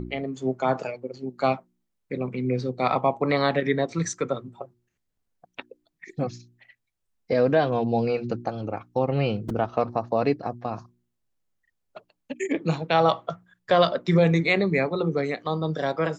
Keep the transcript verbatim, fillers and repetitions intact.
anime suka, driver suka, film Indo suka, apapun yang ada di Netflix ketonton. Ya udah ngomongin tentang drakor nih. Drakor favorit apa? Nah, kalau kalau dibanding anime ya, aku lebih banyak nonton drakor